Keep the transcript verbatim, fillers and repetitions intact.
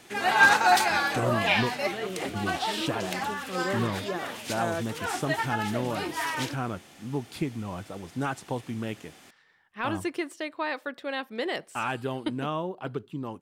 Don't look. You get shot at. You know, that I was making some kind of noise, some kind of little kid noise I was not supposed to be making. How does um, the kid stay quiet for two and a half minutes? I don't know. I, but, you know,